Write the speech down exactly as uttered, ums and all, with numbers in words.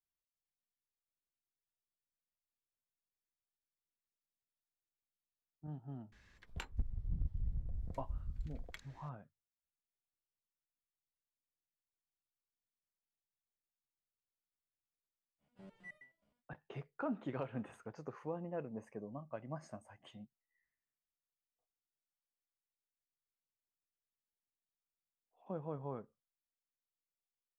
うんうん。あ、もう、はい。あ、血管期があるんですか？ちょっと不安になるんですけど、なんかありました最近？はいはいはい。